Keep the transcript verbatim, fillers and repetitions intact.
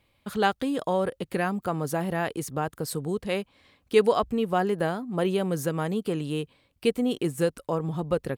اخلاقی اور اکرام کا مظاہرہ اس بات کا ثبوت ہے کہ وہ اپنی والدہ مریم الزمانی کے لیے کتنی عزت اور محبت رکھتے